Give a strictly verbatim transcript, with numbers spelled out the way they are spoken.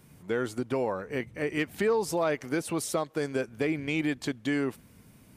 There's the door. It, it feels like this was something that they needed to do